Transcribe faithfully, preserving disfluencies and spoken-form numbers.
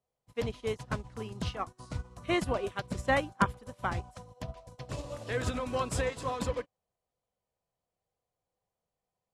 finishes and clean shots. Here's what he had to say after the fight. Here's the number one seed, so I was up with